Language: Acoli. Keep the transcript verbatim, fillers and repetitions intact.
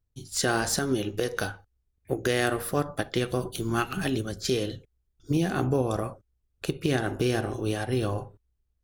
Sir Samuel Baker ogero Fort pa Tiko I mwaka alip acel mia aboro ki pyera abiro wiya aryo